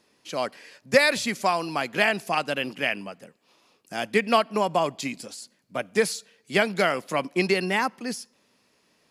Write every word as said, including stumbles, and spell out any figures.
Short. There she found my grandfather and grandmother. I did not know about Jesus, but this young girl from Indianapolis,